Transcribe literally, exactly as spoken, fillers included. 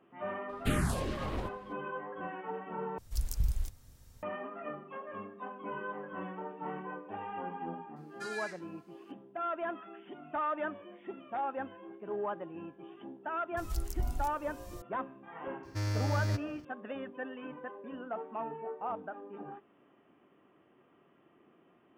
Skråda lite shit av igen, shit av igen, shit av igen. Skråda lite shit av igen, shit av igen, ja. Skråda lite, dvesen lite, pilla smak och adda till.